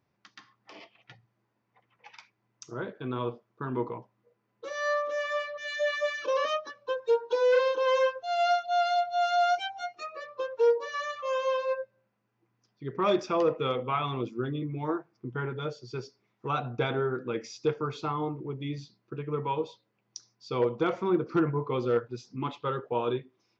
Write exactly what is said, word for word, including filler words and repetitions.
All right, and now the Pern vocal. You can probably tell that the violin was ringing more compared to this. It's just a lot deader, like stiffer sound with these particular bows. So definitely the Pernambucos are just much better quality.